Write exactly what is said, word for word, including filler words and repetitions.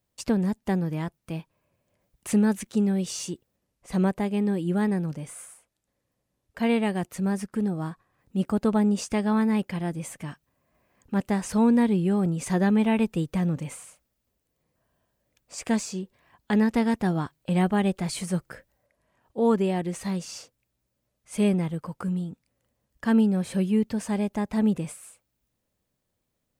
地となったのであって、つまずきの石、妨げの岩なのです。彼らがつまずくのは御言葉に従わないからですが、またそうなるように定められていたのです。しかし、あなた方は選ばれた種族、王である祭司、聖なる国民、神の所有とされた民です。